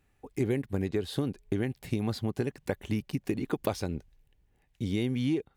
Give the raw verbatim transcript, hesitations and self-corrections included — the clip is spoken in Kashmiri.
ایونٹ منیجر سُند ایونٹ تھیمس متعلق تخلیقی طریقہٕ پسند، ییمۍ یہ